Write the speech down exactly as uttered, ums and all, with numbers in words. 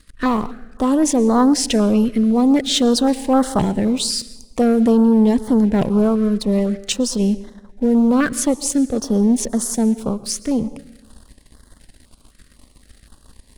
Ah, that is a long story, and one that shows our forefathers, though they knew nothing about railroads or electricity, were not such simpletons as some folks think.